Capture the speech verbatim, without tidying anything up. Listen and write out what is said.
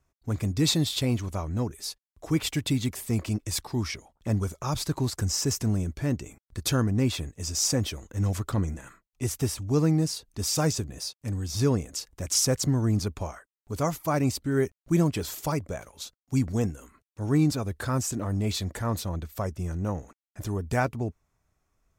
When conditions change without notice, quick strategic thinking is crucial. And with obstacles consistently impending, determination is essential in overcoming them. It's this willingness, decisiveness, and resilience that sets Marines apart. With our fighting spirit, we don't just fight battles, we win them. Marines are the constant our nation counts on to fight the unknown. And through adaptable